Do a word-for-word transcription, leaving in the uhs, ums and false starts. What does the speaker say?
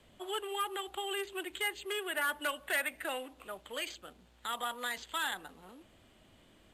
I wouldn't want no policeman to catch me without no petticoat. No policeman? How about a nice fireman, huh?